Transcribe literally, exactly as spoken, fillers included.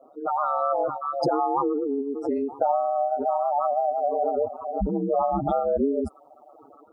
चांद सितारा